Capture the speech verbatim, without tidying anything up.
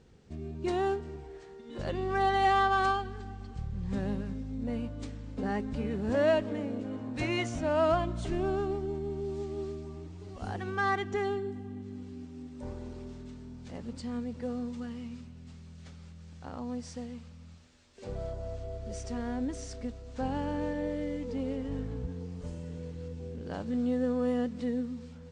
You couldn't really have a heart and hurt me like you hurt me and be so untrue. What am I to do? Every time you go away, I always say, this time it's goodbye, dear. Loving you the way I do